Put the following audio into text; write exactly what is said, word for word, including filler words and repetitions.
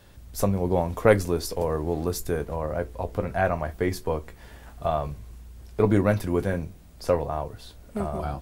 something will go on Craigslist, or we'll list it, or I, I'll put an ad on my Facebook. Um, it'll be rented within several hours. Mm-hmm. um, wow.